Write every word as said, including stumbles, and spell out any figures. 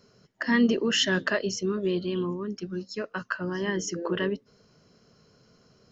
kandi ushaka izimubereye mu bundi buryo akaba yazigura